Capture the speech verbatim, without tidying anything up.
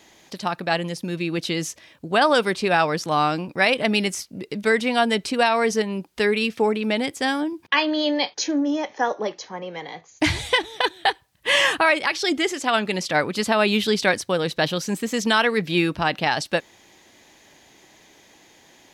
to talk about in this movie, which is well over two hours long, right? I mean, it's verging on the two hours and thirty, forty minute zone. I mean, to me, it felt like twenty minutes. All right. Actually, this is how I'm going to start, which is how I usually start Spoiler Special, since this is not a review podcast, but